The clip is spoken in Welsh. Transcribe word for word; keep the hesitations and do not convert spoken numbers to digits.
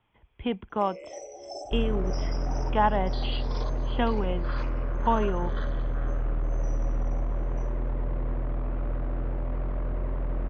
pibgod, uwd, garage, llywydd, hoyw.